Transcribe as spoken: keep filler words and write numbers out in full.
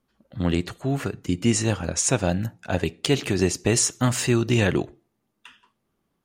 On les trouve des déserts à la savane avec quelques espèces inféodées à l'eau.